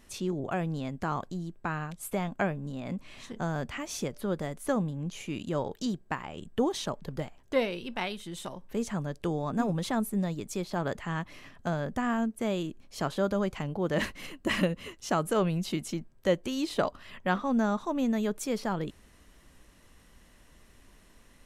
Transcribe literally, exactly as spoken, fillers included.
七五二年到一八三二年，呃，他写作的奏鸣曲有一百多首，对不对？对，一百一十首，非常的多。那我们上次呢也介绍了他，呃，大家在小时候都会弹过的的小奏鸣曲其的第一首，然后呢后面呢又介绍了